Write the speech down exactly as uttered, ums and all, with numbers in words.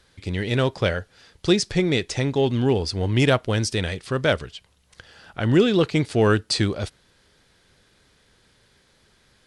and you're in Eau Claire, please ping me at ten Golden Rules and we'll meet up Wednesday night for a beverage. I'm really looking forward to a